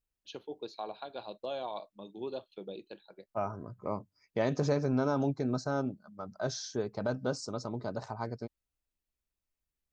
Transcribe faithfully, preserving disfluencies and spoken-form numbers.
مش هفوكس على حاجة هتضيع مجهودك في بقية الحاجات. فاهمك اه. يعني انت شايف ان انا ممكن مثلا ما ابقاش كبات بس، مثلا ممكن ادخل حاجه تانية.